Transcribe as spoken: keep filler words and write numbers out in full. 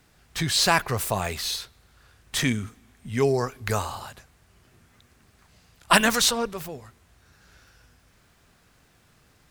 to sacrifice to your God. I never saw it before.